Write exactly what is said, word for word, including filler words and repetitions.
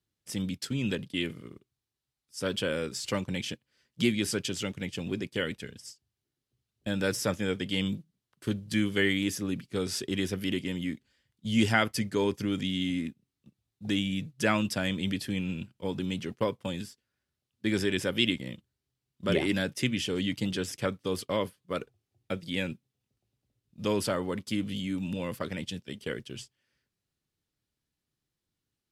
in between that give such a strong connection, give you such a strong connection with the characters. And that's something that the game could do very easily because it is a video game. You you have to go through the the downtime in between all the major plot points because it is a video game. But yeah. in a T V show, you can just cut those off. But at the end, those are what give you more of a connection to the characters.